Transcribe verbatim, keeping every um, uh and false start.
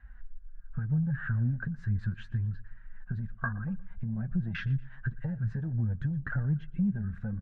I wonder how you can say such things, as if I, in my position, had ever said a word to encourage either of them.